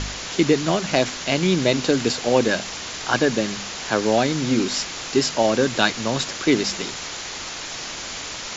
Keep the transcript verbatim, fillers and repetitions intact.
He did not have any mental disorder other than heroin use disorder diagnosed previously.